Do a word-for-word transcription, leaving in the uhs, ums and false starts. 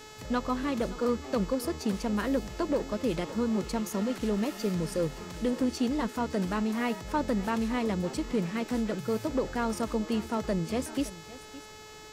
Nó có hai động cơ, tổng công suất chín trăm mã lực, tốc độ có thể đạt hơn một trăm sáu mươi ki lô mét trên một giờ. Đứng thứ chín là Falcon ba mươi hai. Falcon ba mươi hai là một chiếc thuyền hai thân động cơ tốc độ cao do công ty Falcon Jet Skis